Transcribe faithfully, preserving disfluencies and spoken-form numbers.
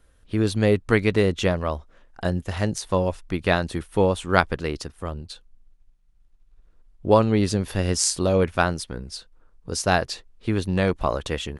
He was made brigadier general, and henceforth began to force rapidly to the front. One reason for his slow advancement was that he was no politician.